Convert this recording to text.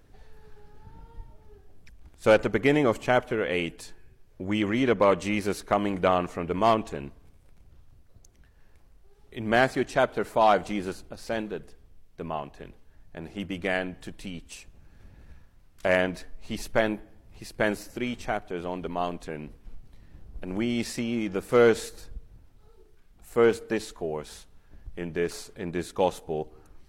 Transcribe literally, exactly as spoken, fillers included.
So at the beginning of chapter eight, we read about Jesus coming down from the mountain. In Matthew chapter five, Jesus ascended the mountain and he began to teach. And he spent he spends three chapters on the mountain, and we see the first first discourse in this in this gospel